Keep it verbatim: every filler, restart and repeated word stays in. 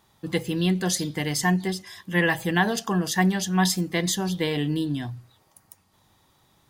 Acontecimientos interesantes relacionados con los años más intensos de El Niño.